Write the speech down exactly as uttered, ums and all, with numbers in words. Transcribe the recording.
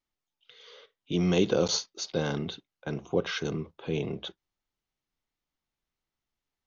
He made us stand and watch him paint.